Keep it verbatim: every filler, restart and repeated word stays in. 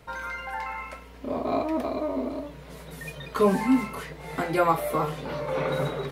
Oh. Comunque, andiamo a farlo.